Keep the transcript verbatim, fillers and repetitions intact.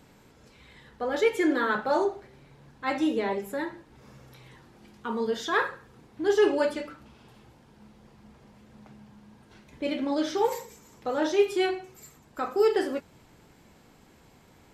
Положите на пол одеяльце, а малыша на животик. Перед малышом положите какую-то звук.